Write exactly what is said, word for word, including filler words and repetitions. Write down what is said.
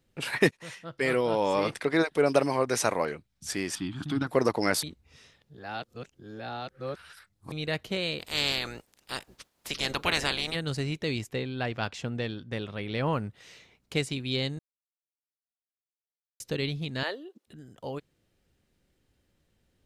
Pero Sí. creo que le pudieron dar mejor desarrollo. Sí, sí, estoy de acuerdo con eso. Y la dos, la dos. Mira que, em, ah, siguiendo por esa línea, no sé si te viste el live action del, del Rey León, que si bien la historia original, mm,